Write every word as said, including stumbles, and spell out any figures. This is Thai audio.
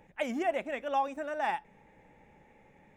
ไอ้เหี้ยเด็กที่ไหนก็ร้องอีกเท่านั้นแหละ